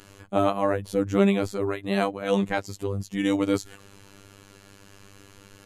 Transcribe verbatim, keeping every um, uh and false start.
Uh, all right, so joining us uh, right now, Ellen Katz is still in studio with us.